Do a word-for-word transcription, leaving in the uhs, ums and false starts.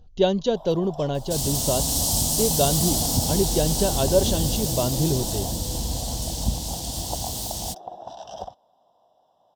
त्यांच्या तरुणपणाच्या दिवसात ते गांधी आणि त्यांच्या आदर्शांशी बांधील होते.